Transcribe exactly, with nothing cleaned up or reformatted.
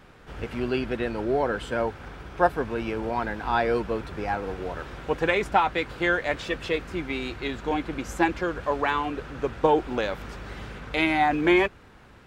if you leave it in the water. So preferably you want an I O boat to be out of the water. Well, today's topic here at Shipshape T V is going to be centered around the boat lift. And man,